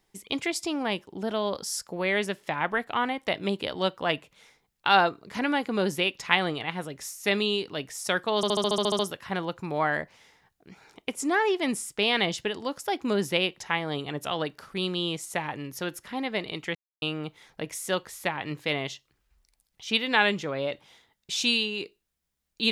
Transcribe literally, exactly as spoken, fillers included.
these interesting like little squares of fabric on it that make it look like uh, kind of like a mosaic tiling. And it has like semi like circles that kind of look more, it's not even Spanish, but it looks like mosaic tiling and it's all like creamy satin. So it's kind of an interesting like silk satin finish. She did not enjoy it. She, you